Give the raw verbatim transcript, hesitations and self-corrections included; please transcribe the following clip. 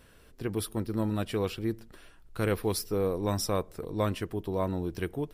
Trebuie să continuăm în același ritm care a fost lansat la începutul anului trecut.